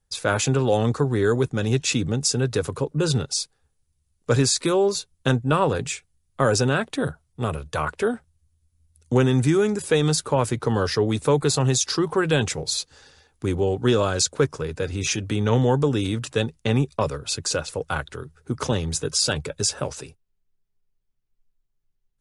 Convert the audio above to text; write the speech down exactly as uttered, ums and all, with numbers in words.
He's fashioned a long career with many achievements in a difficult business. But his skills and knowledge are as an actor, not a doctor. When in viewing the famous coffee commercial we focus on his true credentials, we will realize quickly that he should be no more believed than any other successful actor who claims that Sanka is healthy.